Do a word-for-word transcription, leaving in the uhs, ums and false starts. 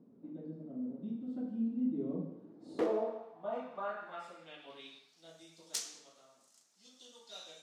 Tignan nyo sa camera. Dito sa gilid yun. So, may bad muscle memory na dito kayo tumatama. Yung tunog kagad.